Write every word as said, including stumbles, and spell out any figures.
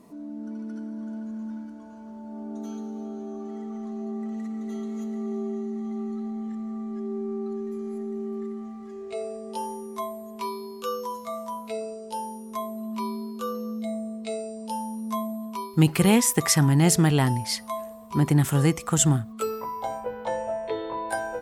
Μικρές δεξαμενές μελάνης με την Αφροδίτη Κοσμά.